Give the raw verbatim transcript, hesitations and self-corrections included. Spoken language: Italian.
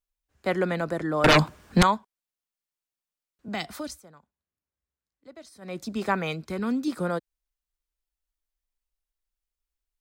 Perlomeno per loro, no? Beh, forse no. Le persone tipicamente non dicono